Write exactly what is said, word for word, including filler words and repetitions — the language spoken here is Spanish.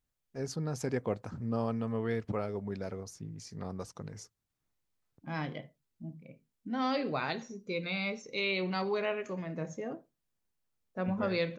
Es una serie corta. No, no me voy a ir por algo muy largo si, si no andas con eso. Ah, ya. Ok. No, igual, si tienes eh, una buena recomendación, estamos Bueno, abiertos.